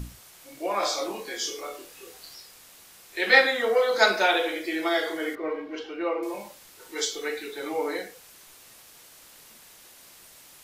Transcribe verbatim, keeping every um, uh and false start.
in buona salute soprattutto. Ebbene, io voglio cantare perché ti rimanga come ricordo in questo giorno, questo vecchio tenore,